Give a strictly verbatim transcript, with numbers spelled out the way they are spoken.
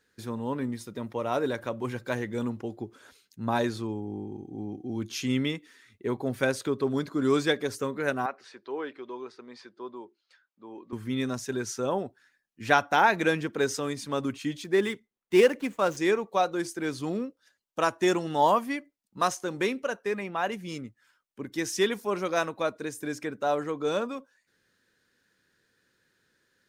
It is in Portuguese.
lesionou no início da temporada, ele acabou já carregando um pouco mais o, o, o time. Eu confesso que eu estou muito curioso, e a questão que o Renato citou e que o Douglas também citou do, do, do Vini na seleção, já está a grande pressão em cima do Tite dele ter que fazer o quatro dois três um para ter um nove, mas também para ter Neymar e Vini. Porque se ele for jogar no quatro três três que ele estava jogando,